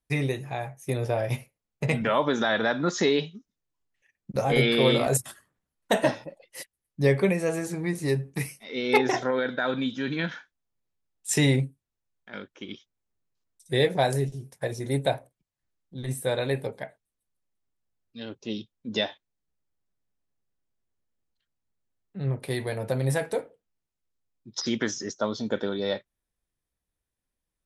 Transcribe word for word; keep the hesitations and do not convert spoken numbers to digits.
Dile ya, si no sabe. No, pues la verdad no sé. Dale, ¿cómo lo Eh, vas? Ya con esas es suficiente. es Robert Downey junior Sí, Ok. sí, fácil, facilita. Listo, ahora le toca. Ok, ya. Ok, bueno, ¿también es actor? Sí, pues estamos en categoría de...